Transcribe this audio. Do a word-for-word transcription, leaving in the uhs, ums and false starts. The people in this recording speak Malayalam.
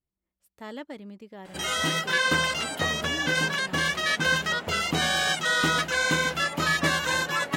സ്ഥലപരിമിതി കാരണം